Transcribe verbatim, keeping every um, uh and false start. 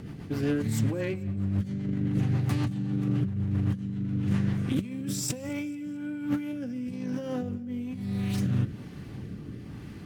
this way. You say you really love me.